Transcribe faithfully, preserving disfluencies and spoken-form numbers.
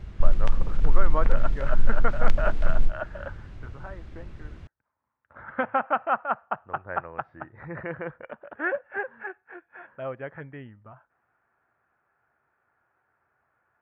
烦哦，我根本不要讲一个。就说 Hi stranger。弄太弄戏。来我家看电影吧。